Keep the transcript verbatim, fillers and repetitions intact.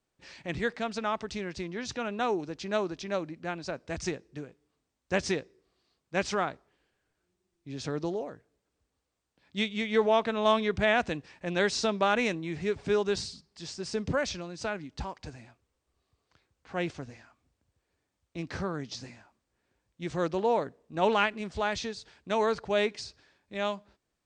And here comes an opportunity, and you're just going to know that you know that you know deep down inside. That's it. Do it. That's it. That's right. You just heard the Lord. You, you, you're walking along your path, and, and there's somebody, and you feel this just this impression on the inside of you. Talk to them. Pray for them. Encourage them. You've heard the Lord. No lightning flashes, no earthquakes, you know,